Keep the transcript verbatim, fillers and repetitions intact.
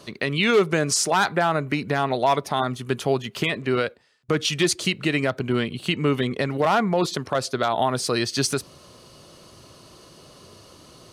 And you have been slapped down and beat down a lot of times. You've been told you can't do it, but you just keep getting up and doing it. You keep moving. And what I'm most impressed about, honestly, is just this